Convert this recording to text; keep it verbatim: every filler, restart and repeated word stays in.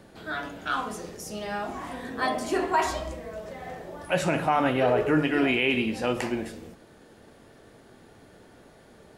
houses, you know? Uh, did you have a question? I just want to comment, yeah, like during the early eighties, I was living